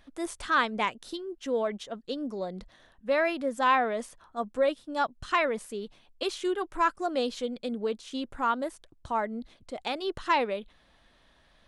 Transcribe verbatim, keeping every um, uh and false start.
At this time that King George of England, very desirous of breaking up piracy, issued a proclamation in which he promised pardon to any pirate